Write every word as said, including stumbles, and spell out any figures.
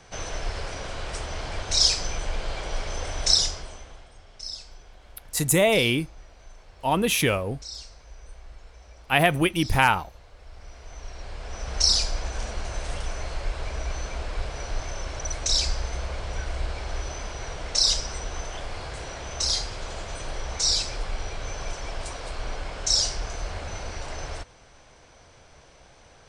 Today, on the show, I have Whitney Powell.